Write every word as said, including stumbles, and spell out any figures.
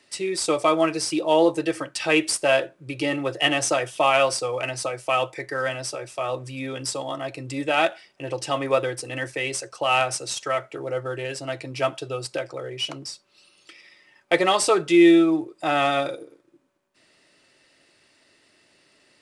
too. So if I wanted to see all of the different types that begin with N S I file, so N S I file picker, N S I file view, and so on, I can do that, and it'll tell me whether it's an interface, a class, a struct, or whatever it is, and I can jump to those declarations. I can also do uh,